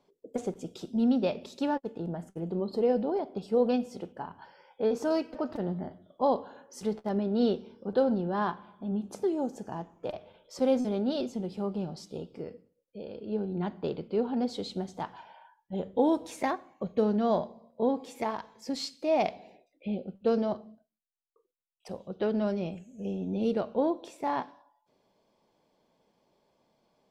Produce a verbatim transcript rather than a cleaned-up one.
私たち耳で聞き分けていますけれども、それをどうやって表現するか、えー、そういったことをするために音にはみっつの要素があって、それぞれにその表現をしていく、えー、ようになっているという話をしました。えー、大きさ、音の大きさ、そして、えー、音のそう音のね、えー、音色、大きさ、